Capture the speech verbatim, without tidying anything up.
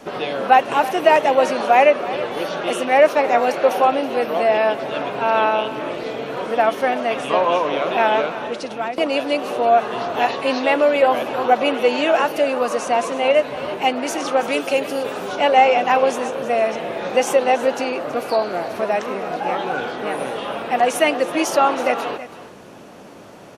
But after that, I was invited. As a matter of fact, I was performing with the, uh, with our friend next door, oh, oh, yeah, uh, yeah. Richard Wright, an evening for uh, in memory of Rabin, the year after he was assassinated, and Missus Rabin came to L A, and I was the, the, the celebrity performer for that evening. Yeah. Yeah. And I sang the peace song that.